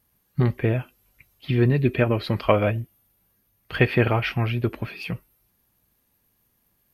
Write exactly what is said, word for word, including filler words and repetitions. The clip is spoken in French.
Mon père, qui venait de perdre son travail, préféra changer de profession.